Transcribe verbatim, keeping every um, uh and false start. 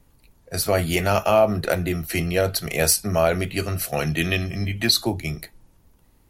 Es war jener Abend, an dem Finja zum ersten Mal mit ihren Freundinnen in die Disco ging.